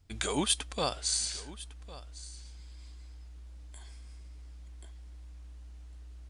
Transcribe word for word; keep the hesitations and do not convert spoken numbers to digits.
Ghost Bus. Ghost Bus.